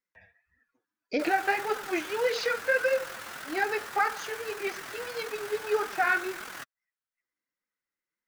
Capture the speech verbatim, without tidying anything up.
I dlatego spóźniłeś się wtedy? Janek patrzył niebieskimi, niewinnymi oczami.